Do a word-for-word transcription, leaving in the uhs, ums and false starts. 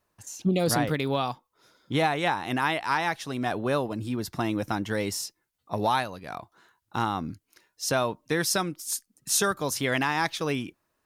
He knows right. him pretty well. Yeah, yeah. And I, I actually met Will when he was playing with Andres a while ago. Um, so there's some s- circles here. And I actually,